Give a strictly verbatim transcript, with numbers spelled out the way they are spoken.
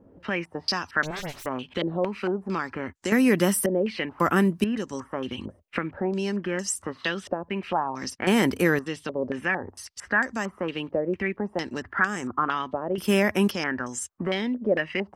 Place to shop for Mother's Day, then Whole Foods Market. They're your destination for unbeatable savings. From premium gifts to show-stopping flowers and irresistible desserts. Start by saving thirty-three percent with Prime on all body care and candles. Then get a fifty